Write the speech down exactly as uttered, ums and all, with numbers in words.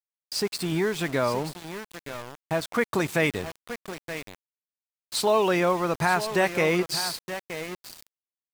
sixty years ago has quickly faded. Slowly over the past decades,